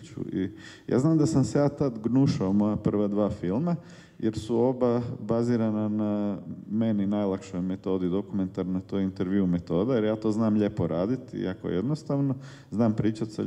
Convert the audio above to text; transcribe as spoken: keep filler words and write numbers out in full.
I ja znam da sam se ja tad gnušao moja prva dva filma, jer su oba bazirana na meni najlakšoj metodi dokumentarna, to je intervju metoda, jer ja to znam lijepo raditi, jako jednostavno, znam pričati sa